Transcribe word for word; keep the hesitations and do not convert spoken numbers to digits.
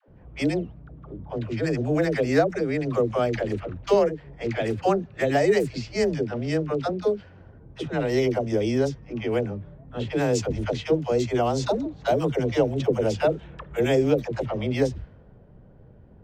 Vienen con construcciones de muy buena calidad, pero vienen incorporadas el calefactor, el calefón, la heladera eficiente también. Por lo tanto, es una realidad que cambia vidas y que, bueno, nos llena de satisfacción poder ir avanzando. Sabemos que nos queda mucho por hacer, pero no hay duda que estas familias